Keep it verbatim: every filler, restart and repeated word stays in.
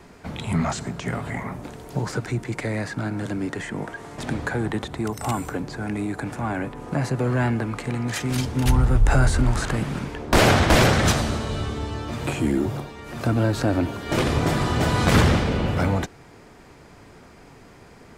You must be joking. Author P P K S nine millimeter short. It's been coded to your palm print so only you can fire it. Less of a random killing machine, more of a personal statement. Cube. double oh seven. I want